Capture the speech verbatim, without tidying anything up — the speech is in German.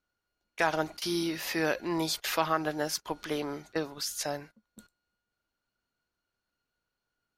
Garantie für nicht vorhandenes Problembewusstsein.